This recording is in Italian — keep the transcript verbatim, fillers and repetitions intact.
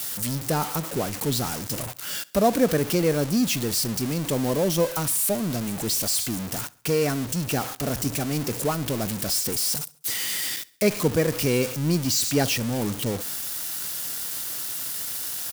vita a qualcos'altro, proprio perché le radici del sentimento amoroso affondano in questa spinta, che è antica praticamente quanto la vita stessa. Ecco perché mi dispiace molto